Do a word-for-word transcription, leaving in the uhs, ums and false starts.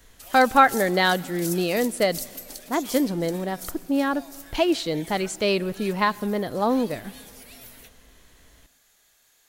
Her partner now drew near and said, "That gentleman would have put me out of patience had he stayed with you half a minute longer."